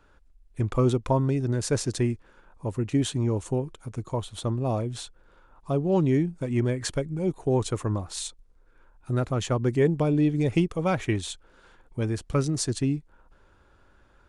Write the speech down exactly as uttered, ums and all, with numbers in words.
impose upon me the necessity of reducing your fort at the cost of some lives, I warn you that you may expect no quarter from us, and that I shall begin by leaving a heap of ashes where this pleasant city